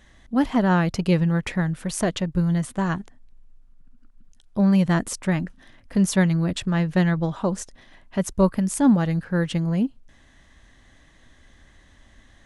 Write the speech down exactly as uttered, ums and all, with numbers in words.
What had I to give in return for such a boon as that? Only that strength, concerning which my venerable host had spoken somewhat encouragingly.